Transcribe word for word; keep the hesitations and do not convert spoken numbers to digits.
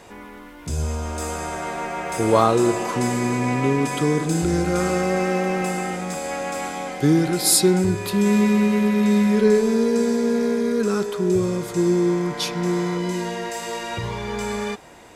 Qualcuno tornerà per sentire la tua voce.